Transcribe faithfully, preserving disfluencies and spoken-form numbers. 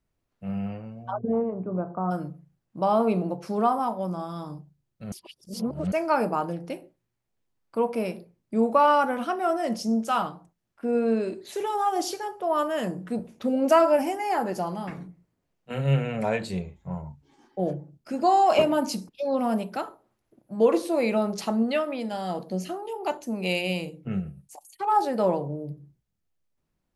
음, 나는 좀 약간 마음이 뭔가 불안하거나 음, 너무 생각이 많을 때 그렇게 요가를 하면은 진짜 그 수련하는 시간 동안은 그 동작을 해내야 되잖아. 음, 음, 음, 알지. 어. 어, 그거에만 집중을 하니까 머릿속에 이런 잡념이나 어떤 상념 같은 게 음. 싹 사라지더라고.